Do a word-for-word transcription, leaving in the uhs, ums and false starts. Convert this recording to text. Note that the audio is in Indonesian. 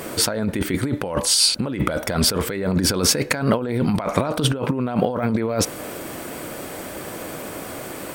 Scientific Reports melibatkan survei yang diselesaikan oleh empat ratus dua puluh enam orang dewasa